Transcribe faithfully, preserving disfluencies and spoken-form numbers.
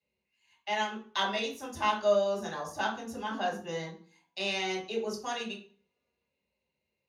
And I'm I made some tacos and I was talking to my husband, and it was funny be